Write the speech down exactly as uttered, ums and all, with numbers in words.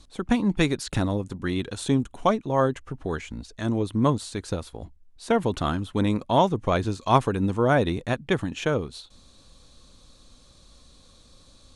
Sir Peyton Pigot's kennel of the breed assumed quite large proportions and was most successful, several times winning all the prizes offered in the variety at different shows.